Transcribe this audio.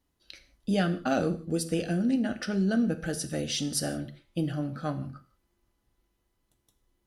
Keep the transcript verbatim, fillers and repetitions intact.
Yam O was the only natural lumber preservation zone in Hong Kong.